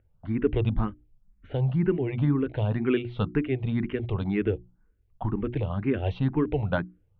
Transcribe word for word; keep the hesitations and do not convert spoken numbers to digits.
ഗീതപ്രതിഭ സംഗീതം ഒഴികെയുള്ള കാര്യങ്ങളിൽ ശ്രദ്ധ കേന്ദ്രീകരിക്കാൻ തുടങ്ങിയത് കുടുംബത്തിൽ ആകെ ആശയക്കുഴപ്പമുണ്ടാക്കി.